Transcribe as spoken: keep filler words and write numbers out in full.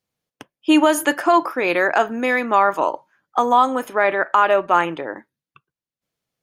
He was the co-creator of "Mary Marvel", along with writer Otto Binder.